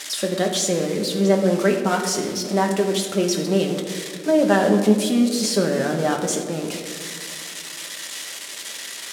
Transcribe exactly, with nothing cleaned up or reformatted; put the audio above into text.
For the Dutch sailors, resembling great boxes, and after which the place was named, lay about in confused disorder on the opposite bank.